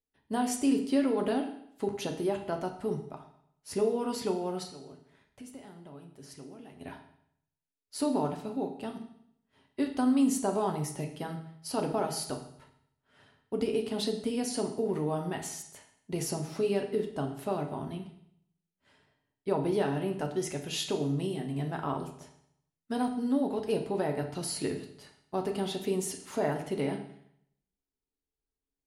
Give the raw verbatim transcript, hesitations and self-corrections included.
När stiltje råder fortsätter hjärtat att pumpa, slår och slår och slår, tills det en dag inte slår längre. Så var det för Håkan. Utan minsta varningstecken sa det bara stopp. Och det är kanske det som oroar mest, det som sker utan förvarning. Jag begär inte att vi ska förstå meningen med allt, men att något är på väg att ta slut och att det kanske finns skäl till det.